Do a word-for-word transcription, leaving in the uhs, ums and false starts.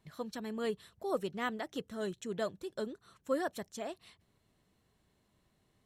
không trăm hai mươi, Quốc hội Việt Nam đã kịp thời chủ động thích ứng, phối hợp chặt chẽ